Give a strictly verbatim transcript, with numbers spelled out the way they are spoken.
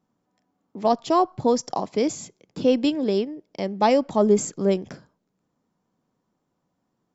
Rochor Post Office Tebing Lane and Biopolis Link